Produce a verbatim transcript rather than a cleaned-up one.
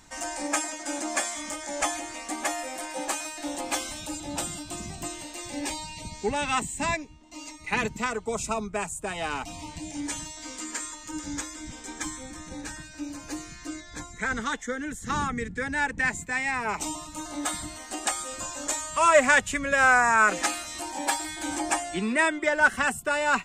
Qulaq assan tər-tər qoşan bəstəyə. Tənha könül Samir dönər dəstəyə. Ay həkimlər, indən belə xəstəyə